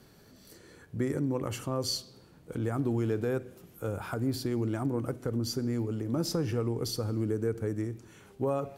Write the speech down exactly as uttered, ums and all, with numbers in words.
بأنه الأشخاص اللي عنده ولادات حديثة واللي عمرهم أكثر من سنة واللي ما سجلوا قصة هالولادات هيدي، و